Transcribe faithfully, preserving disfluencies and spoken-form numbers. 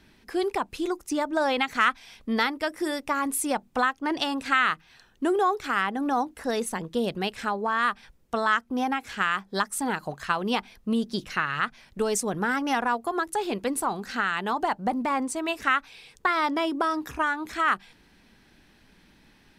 ขึ้นกับพี่ลูกเจี๊ยบเลยนะคะนั่นก็คือการเสียบปลั๊กนั่นเองค่ะน้องๆค่ะน้องๆเคยสังเกตไหมคะว่าปลั๊กเนี่ยนะคะลักษณะของเขาเนี่ยมีกี่ขาโดยส่วนมากเนี่ยเราก็มักจะเห็นเป็นสองขาเนาะแบบแบนๆใช่ไหมคะแต่ในบางครั้งค่ะ